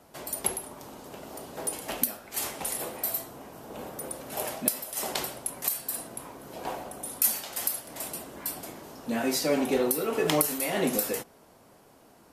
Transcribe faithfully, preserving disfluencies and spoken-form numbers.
No. No. Now he's starting to get a little bit more demanding with it.